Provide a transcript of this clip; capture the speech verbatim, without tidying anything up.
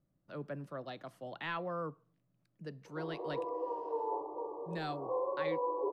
open for like a full hour. The drilling, like, no, I